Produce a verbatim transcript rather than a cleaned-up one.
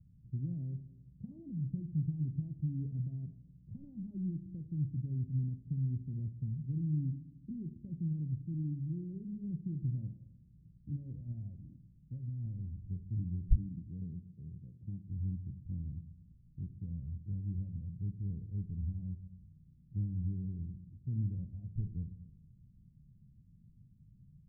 well, kind of wanted to take some time to talk to you about kind of how you expect things to go within the next ten years for West Plains. What are you, what are you expecting out of the city? Where do you want to see it develop? You know, uh, right now, the city we're putting together is a comprehensive plan, which, uh, well, we have a virtual open house going where some of the output that